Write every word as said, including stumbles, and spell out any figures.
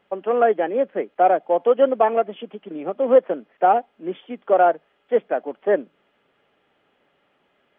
মন্ত্রণালয় জানিয়েছে তারা কতজন বাংলাদেশি থেকে নিহত হয়েছেন তা নিশ্চিত করার চেষ্টা করছেন।